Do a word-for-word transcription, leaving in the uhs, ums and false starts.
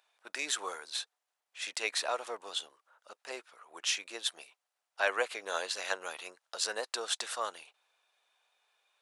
With these words, she takes out of her bosom a paper which she gives me. I recognize the handwriting of Zanetto Stefani.